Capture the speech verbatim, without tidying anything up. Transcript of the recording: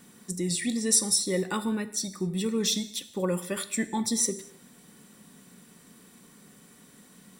des huiles essentielles aromatiques ou biologiques pour leurs vertus antiseptiques.